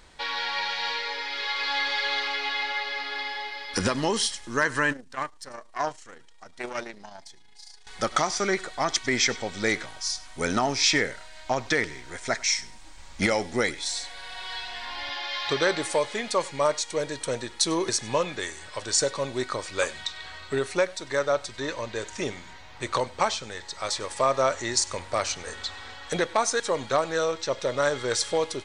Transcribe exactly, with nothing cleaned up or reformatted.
The Most Reverend Doctor Alfred Adewale Martins, the Catholic Archbishop of Lagos, will now share our daily reflection. Your Grace. Today, the fourteenth of March twenty twenty-two, is Monday of the second week of Lent. We reflect together today on the theme, Be compassionate as your Father is compassionate. In the passage from Daniel chapter nine verse four to